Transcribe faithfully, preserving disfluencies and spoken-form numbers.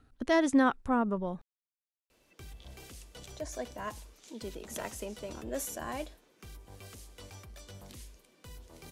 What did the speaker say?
but that is not probable. Just like that. Do the exact same thing on this side.